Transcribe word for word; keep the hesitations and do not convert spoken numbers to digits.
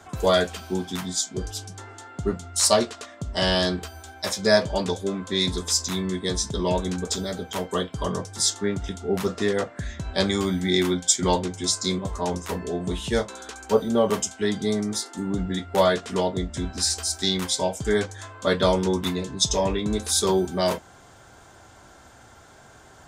required to go to this website. And after that, on the home page of Steam, you can see the login button at the top right corner of the screen. Click over there and you will be able to log into your Steam account from over here. But in order to play games, you will be required to log into this Steam software by downloading and installing it. So now